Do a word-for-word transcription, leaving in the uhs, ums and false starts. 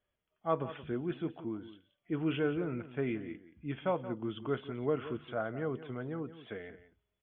Aḍebsi wis ukuẓ, ibujaden n tayri, yeffeɣ-d deg useggas n walef u tesεemya u tmanya u tesεin.